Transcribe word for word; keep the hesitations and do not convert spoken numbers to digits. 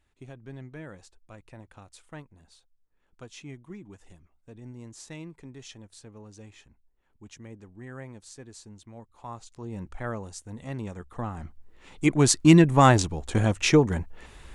He had been embarrassed by Kennicott's frankness, but she agreed with him that in the insane condition of civilization, which made the rearing of citizens more costly and perilous than any other crime, it was inadvisable to have children